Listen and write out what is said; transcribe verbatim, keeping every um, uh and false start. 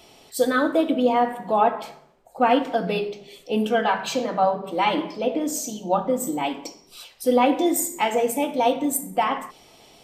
So now that we have got quite a bit introduction about light, let us see what is light. So light is, as I said, light is that